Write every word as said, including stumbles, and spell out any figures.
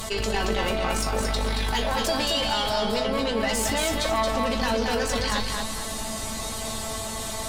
Now the direct passport, and also the uh, minimum investment of twenty thousand dollars it has.